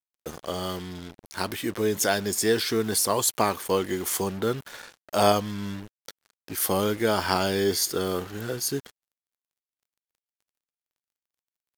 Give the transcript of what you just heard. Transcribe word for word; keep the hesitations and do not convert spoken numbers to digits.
Ähm, habe ich übrigens eine sehr schöne South Park-Folge gefunden. Ähm, die Folge heißt, äh, wie heißt sie?